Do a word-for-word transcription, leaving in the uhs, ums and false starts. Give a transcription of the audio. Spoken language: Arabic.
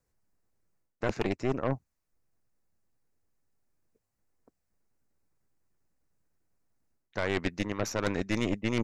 لا فرقتين اه. طيب اديني مثلا اديني اديني